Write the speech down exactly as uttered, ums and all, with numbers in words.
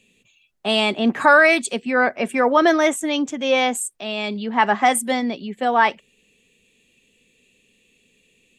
And encourage, if you're if you're a woman listening to this and you have a husband that you feel like